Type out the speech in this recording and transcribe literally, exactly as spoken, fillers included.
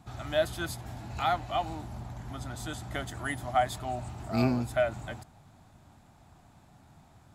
I mean, that's just, I, I was an assistant coach at Reidsville High School. Mm-hmm. I was, had a